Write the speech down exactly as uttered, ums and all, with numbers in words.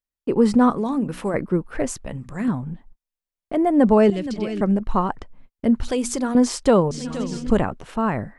It was not long before it grew crisp and brown. And then the boy lifted it from the pot and placed it on a stone to put out the fire.